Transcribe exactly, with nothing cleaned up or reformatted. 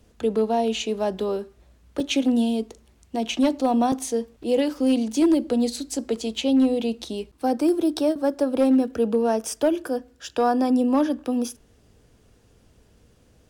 прибывающей водой, почернеет, начнет ломаться, и рыхлые льдины понесутся по течению реки. Воды в реке в это время прибывает столько, что она не может поместиться.